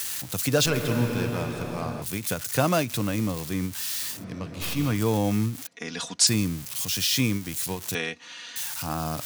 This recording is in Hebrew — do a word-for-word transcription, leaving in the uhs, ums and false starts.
תפקידה של העיתונות בחברה הערבית, ועד כמה העיתונאים הערבים מרגישים היום לחוצים, חוששים בעקבות